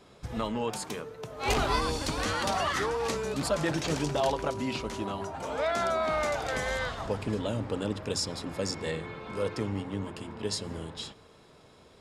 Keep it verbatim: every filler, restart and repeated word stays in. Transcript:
Não, no outro esquerdo. Não sabia que eu tinha vindo dar aula pra bicho aqui, não. Pô, aquilo lá é uma panela de pressão, você não faz ideia. Agora tem um menino aqui impressionante.